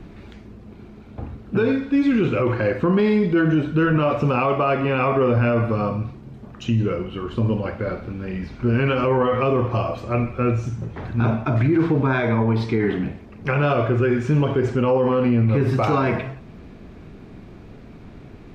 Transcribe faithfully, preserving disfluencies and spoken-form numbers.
They, these are just okay. For me, they're just, they're not something I would buy again. I would rather have um, Cheetos or something like that than these, and, or other puffs. I, that's, a, a beautiful bag always scares me. I know, because they seem like they spend all their money in the Because it's bag. like,